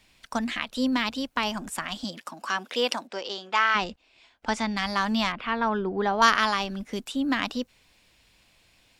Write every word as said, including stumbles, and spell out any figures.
ค้นหาที่มาที่ไปของสาเหตุของความเครียดของตัวเองได้เพราะฉะนั้นแล้วเนี่ยถ้าเรารู้แล้วว่าอะไรมันคือที่มาที่